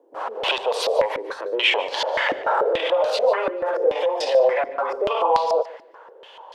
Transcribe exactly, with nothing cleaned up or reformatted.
pieces of exhibition. It was really nice and we have